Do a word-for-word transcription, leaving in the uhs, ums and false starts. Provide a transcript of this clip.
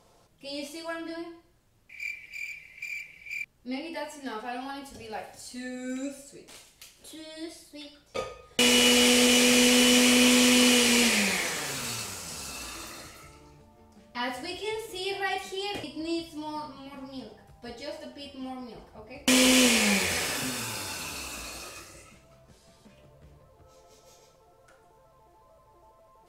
Can you see what I'm doing? Maybe that's enough. I don't want it to be like too sweet. Too sweet. As we can see right here, it needs more, more milk, but just a bit more milk, okay?